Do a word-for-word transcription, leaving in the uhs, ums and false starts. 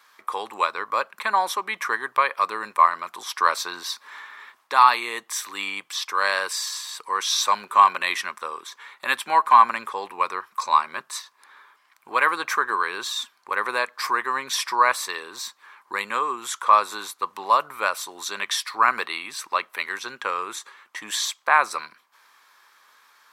cold weather, but can also be triggered by other environmental stresses, diet, sleep, stress, or some combination of those. And it's more common in cold weather climates. Whatever the trigger is, whatever that triggering stress is, Raynaud's causes the blood vessels in extremities, like fingers and toes, to spasm.